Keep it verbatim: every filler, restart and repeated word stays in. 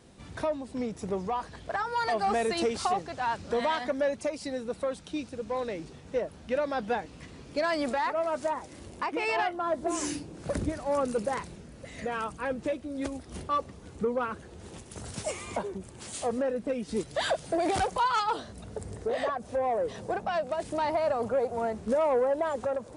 Come with me to the rock but I wanna of go meditation. See polka dots, the rock of meditation is the first key to the Bone Age. Here, get on my back. Get on your back? Get on my back. I can't get, get on my back. Get on the back. Now, I'm taking you up the rock of meditation. We're gonna fall. We're not falling. What if I bust my head, oh great one? No, we're not gonna fall.